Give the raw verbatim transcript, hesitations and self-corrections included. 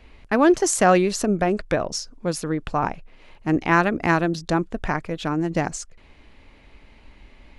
"I want to sell you some bank bills," was the reply, and Adam Adams dumped the package on the desk.